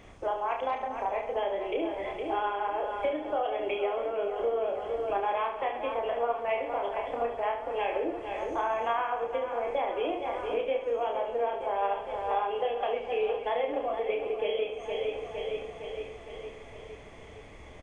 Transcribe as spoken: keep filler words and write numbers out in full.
అలా మాట్లాడడం కరెక్ట్ కాదండి. తెలుసుకోవాలండి ఎవరు మన రాష్ట్రానికి చంద్రబాబు నాయుడు చాలా కష్టపడి చేస్తున్నాడు. నా ఉద్దేశం అయితే అది బీజేపీ వాళ్ళందరూ అంత అందరూ కలిసి నరేంద్ర మోదీ దగ్గరికి వెళ్ళి